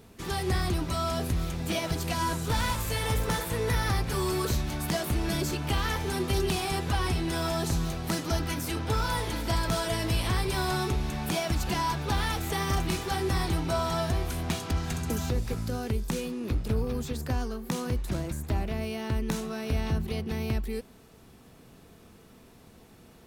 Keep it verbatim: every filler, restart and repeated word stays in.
Твоя любовь, девочка, плачь, расплакаться на тушь. Слезы на щеках, но ты не поймешь. Выплакать всю боль разговорами о нем. Девочка, плачь, обрекла на любовь. Уже который день не дружишь с головой. Твоя старая, новая, вредная при...